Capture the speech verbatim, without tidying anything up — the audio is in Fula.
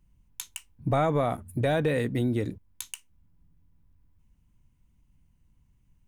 Baba, Dada e ɓingel.